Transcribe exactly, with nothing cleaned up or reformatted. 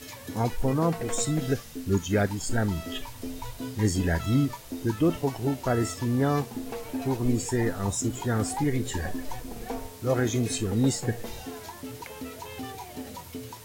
en prenant pour cible le djihad islamique. Mais il a dit que d'autres groupes palestiniens fournissaient un soutien spirituel. Le régime sioniste